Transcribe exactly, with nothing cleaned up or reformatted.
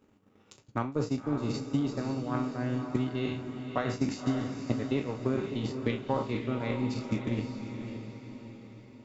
Number sequence is T seven one nine three A five six T and the date of birth is twenty-fourth April nineteen sixty-three.